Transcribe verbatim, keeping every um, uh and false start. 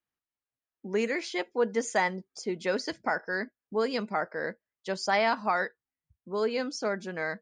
Leadership would descend to Joseph Parker, William Parker, Josiah Hart, William Sojourner,